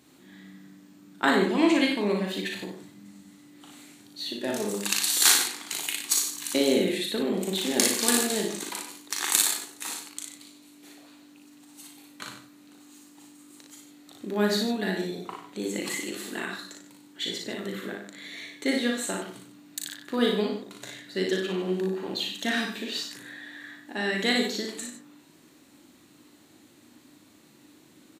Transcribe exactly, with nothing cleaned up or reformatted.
Ah, elle est vraiment jolie comme holographique, je trouve. Super beau. Et justement, on continue avec Wonder Woman. Bon, elles sont là, les, les ex et les foulards. J'espère des foulards. T'es dur ça. Pour Yvon, vous allez dire que j'en manque beaucoup. Ensuite, Carapuce, euh, Galekit,